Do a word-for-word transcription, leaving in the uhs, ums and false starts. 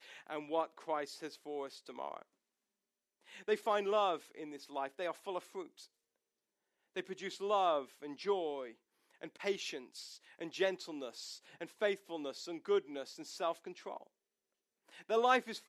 and what Christ has for us tomorrow. They find love in this life. They are full of fruit. They produce love and joy and patience and gentleness and faithfulness and goodness and self-control. Their life is